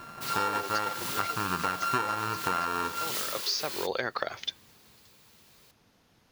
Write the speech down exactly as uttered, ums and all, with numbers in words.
Owner of several aircraft.